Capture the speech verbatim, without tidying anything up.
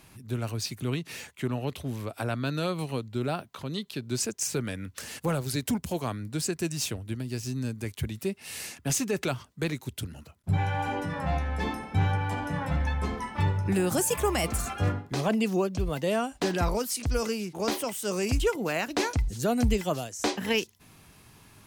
de la recyclerie que l'on retrouve à la manœuvre de la chronique de cette semaine. Voilà, vous avez tout le programme de cette édition du magazine d'actualité. Merci d'être là. Belle écoute tout le monde. Le recyclomètre. Le rendez-vous hebdomadaire de la recyclerie ressourcerie d'Urwerg, zone des Gravas. Ré.